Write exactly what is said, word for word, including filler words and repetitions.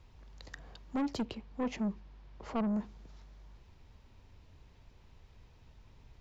мультики учим формы